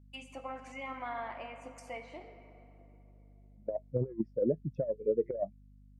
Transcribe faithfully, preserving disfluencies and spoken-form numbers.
Listo, ¿cómo es que se llama? Eh, Succession. No, no lo he visto, lo he escuchado, pero ¿de qué va?